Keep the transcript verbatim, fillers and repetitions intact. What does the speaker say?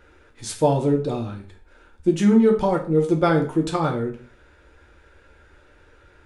His father died. The junior partner of the bank retired.